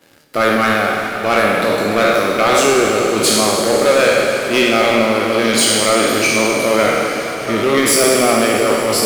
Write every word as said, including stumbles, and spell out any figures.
taj manja, barem tokom leta obrađuju, da kući malo poprave i naravno ove godine ćemo raditi još mnogo toga i u drugim selima, negde oko